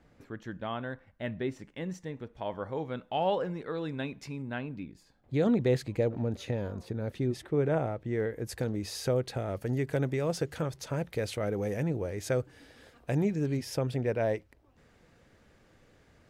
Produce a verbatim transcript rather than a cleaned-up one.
with Richard Donner and Basic Instinct with Paul Verhoeven, all in the early nineteen nineties. You only basically get one chance. You know, if you screw it up, you're it's going to be so tough, and you're going to be also kind of typecast right away anyway. So I needed to be something that I